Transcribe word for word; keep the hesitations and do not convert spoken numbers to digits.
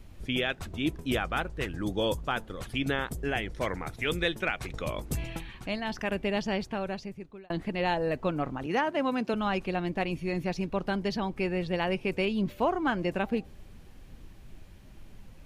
Fiat, Jeep y Abarth en Lugo patrocina la información del tráfico. En las carreteras a esta hora se circula en general con normalidad. De momento no hay que lamentar incidencias importantes, aunque desde la D G T informan de tráfico